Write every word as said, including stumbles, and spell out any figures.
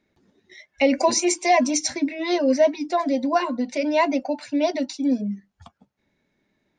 Elle consistait à distribuer aux habitants d'Édouard de Tegna des comprimés de quinine.